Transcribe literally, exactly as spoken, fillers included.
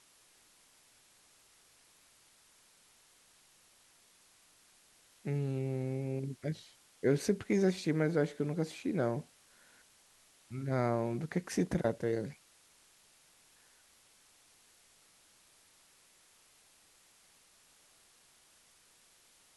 Hum, acho- eu sempre quis assistir, mas eu acho que eu nunca assisti, não. Não, do que que se trata ele?